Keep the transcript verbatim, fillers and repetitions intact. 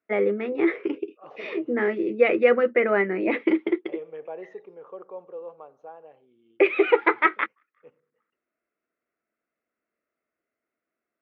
La limeña. No, ya ya muy peruano ya. Me me parece que mejor compro dos manzanas y